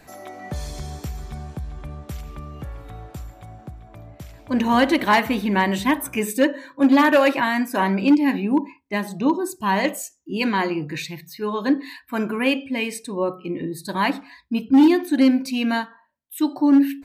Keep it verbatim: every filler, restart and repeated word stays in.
Und heute greife ich in meine Schatzkiste und lade euch ein zu einem Interview, das Doris Paltz, ehemalige Geschäftsführerin von Great Place to Work in Österreich, mit mir zu dem Thema Zukunft